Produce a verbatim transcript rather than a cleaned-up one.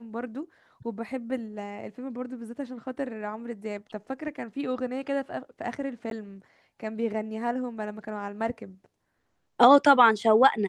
برضو. وبحب ال- الفيلم برضو بالذات عشان خاطر عمرو دياب. طب فاكرة كان في أغنية كده في, آخ- في آخر الفيلم كان بيغنيها لهم لما كانوا على المركب؟ اه طبعا شوقنا.